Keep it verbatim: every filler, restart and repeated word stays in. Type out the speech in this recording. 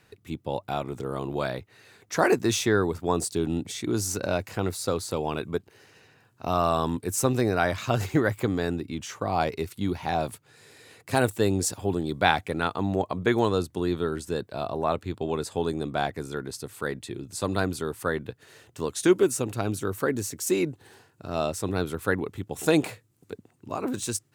get people out of their own way. Tried it this year with one student. She was uh, kind of so-so on it, but um, it's something that I highly recommend that you try if you have kind of things holding you back. And I'm a big one of those believers that uh, a lot of people, what is holding them back is they're just afraid to. Sometimes they're afraid to, to look stupid. Sometimes they're afraid to succeed. Uh, sometimes they're afraid what people think. But a lot of it's just